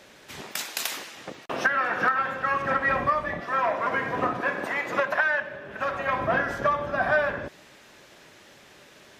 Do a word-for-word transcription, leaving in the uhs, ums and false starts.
Shooters, your next drill is going to be a moving drill, moving from the fifteen to the ten, conducting a fire stop to the head.